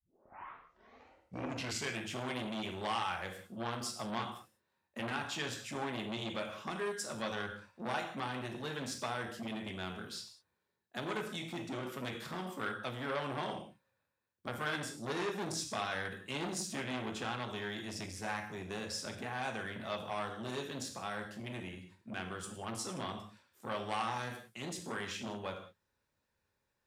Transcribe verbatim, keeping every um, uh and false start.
Won't you consider joining me live once a month? And not just joining me, but hundreds of other like-minded, live-inspired community members. And what if you could do it from the comfort of your own home? My friends, Live Inspired in Studio with John O'Leary is exactly this, a gathering of our Live Inspired community members once a month for a live, inspirational web